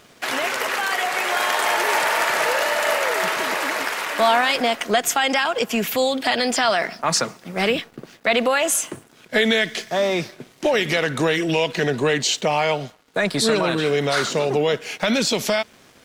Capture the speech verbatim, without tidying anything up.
Nick DeFod, everyone. Well, all right, Nick, let's find out if you fooled Penn and Teller. Awesome. You ready? Ready, boys? Hey, Nick. Hey. Boy, you got a great look and a great style. Thank you so really, much. Really, really nice all the way. And this is a fat...